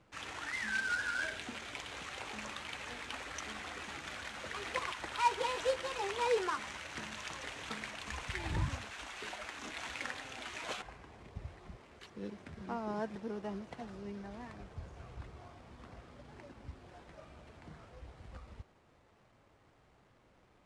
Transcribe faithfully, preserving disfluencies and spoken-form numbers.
اه البرودة هنا زوينة واعرة.